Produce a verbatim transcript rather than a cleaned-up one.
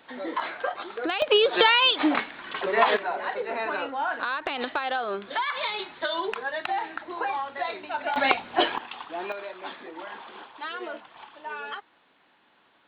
Lacey, you straight? I think the fight over. That ain't two. Y'all know that makes it worse. Nah, I'm a...